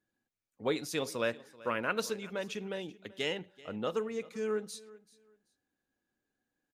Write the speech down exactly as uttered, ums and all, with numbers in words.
Wait and see on select. Brian Anderson, you've mentioned me. Again, another reoccurrence.